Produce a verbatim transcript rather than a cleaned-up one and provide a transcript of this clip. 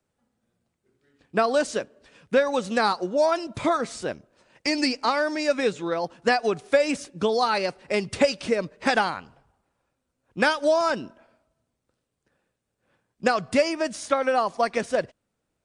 Now listen, there was not one person in the army of Israel that would face Goliath and take him head on. Not one. Now David started off, like I said,